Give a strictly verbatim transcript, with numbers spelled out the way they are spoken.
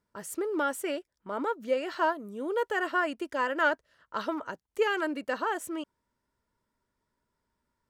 अस्मिन् मासे मम व्ययः न्यूनतरः इति कारणात् अहम् अत्यानन्दितः अस्मि।